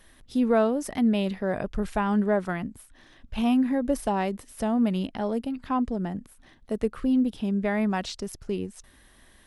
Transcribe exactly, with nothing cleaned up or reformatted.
He rose and made her a profound reverence, paying her besides so many elegant compliments that the queen became very much displeased.